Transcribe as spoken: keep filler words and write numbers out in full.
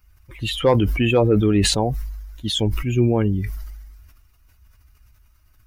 L'histoire de plusieurs adolescents qui sont plus ou moins liés.